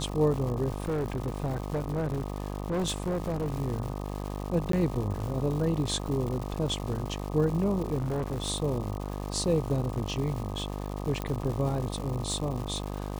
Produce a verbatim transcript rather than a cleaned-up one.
Wardlaw referred to the fact that Leonard was for about a year a day boarder at a ladies' school in Testbridge, where no immortal soul, save that of a genius, which can provide its own sauce,